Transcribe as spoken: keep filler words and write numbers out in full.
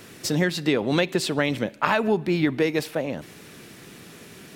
And here's the deal. We'll make this arrangement. I will be your biggest fan.